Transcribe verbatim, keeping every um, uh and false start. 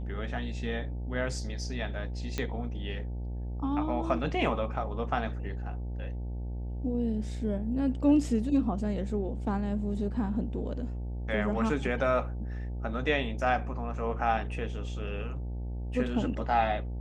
比如像一些威尔史密斯演的机械公敌，哦、然后很多电影我都看，我都翻来覆去看。对，我也是。那宫崎骏好像也是我翻来覆去看很多的。对，我是觉得很多电影在不同的时候看，确实是确实是不太